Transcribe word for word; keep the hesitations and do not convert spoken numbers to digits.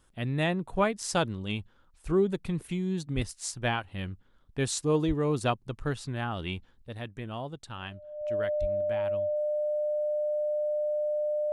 And then, quite suddenly, through the confused mists about him, there slowly rose up the personality that had been all the time directing the battle.